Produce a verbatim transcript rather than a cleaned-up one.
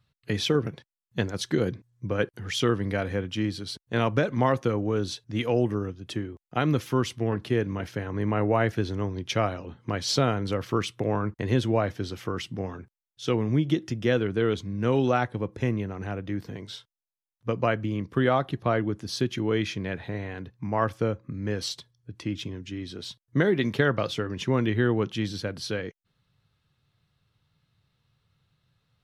a servant, and that's good. But her serving got ahead of Jesus. And I'll bet Martha was the older of the two. I'm the firstborn kid in my family. My wife is an only child. My son's our firstborn, and his wife is a firstborn. So when we get together, there is no lack of opinion on how to do things. But by being preoccupied with the situation at hand, Martha missed the teaching of Jesus. Mary didn't care about serving. She wanted to hear what Jesus had to say.